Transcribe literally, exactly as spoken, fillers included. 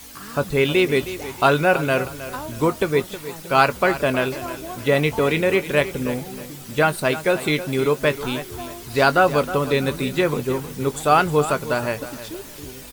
ਹਥੇਲੀ ਵਿੱਚ ulnar nerve, ਗੁੱਟ ਵਿੱਚ ਕਾਰਪਲ ਟਨਲ, ਜੈਨੀਟੋਰੀਨਰੀ ਟ੍ਰੈਕਟ ਨੂੰ ਜਾਂ ਸਾਈਕਲ ਸੀਟ ਨਿਊਰੋਪੈਥੀ ਜ਼ਿਆਦਾ ਵਰਤੋਂ ਦੇ ਨਤੀਜੇ ਵਜੋਂ ਨੁਕਸਾਨ ਹੋ ਸਕਦਾ ਹੈ।